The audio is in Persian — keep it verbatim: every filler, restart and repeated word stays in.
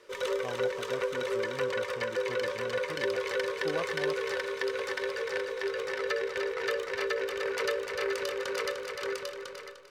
او مقدس یې ځایونه د خوندیتوب ژمنه کړې وه، خو وخت ناوخت